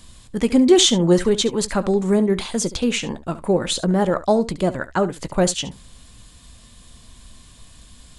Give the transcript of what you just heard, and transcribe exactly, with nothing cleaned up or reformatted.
The condition with which it was coupled rendered hesitation, of course, a matter altogether out of the question.